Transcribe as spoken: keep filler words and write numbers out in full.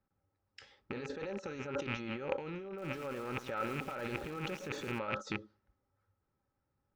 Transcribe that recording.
Nell'esperienza di Sant'Egidio, ognuno, giovane o anziano, impara che il primo gesto è fermarsi.